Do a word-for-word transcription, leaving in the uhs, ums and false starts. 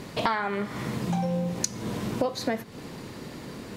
Um, whoops, my